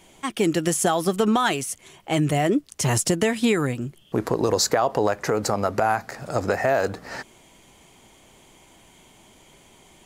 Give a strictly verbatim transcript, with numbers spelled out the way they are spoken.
back into the cells of the mice and then tested their hearing. We put little scalp electrodes on the back of the head.